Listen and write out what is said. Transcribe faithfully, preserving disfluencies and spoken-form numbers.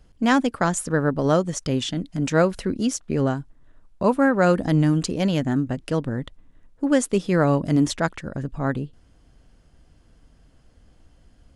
Now they crossed the river below the station and drove through East Beulah, over a road unknown to any of them but Gilbert, who was the hero and instructor of the party.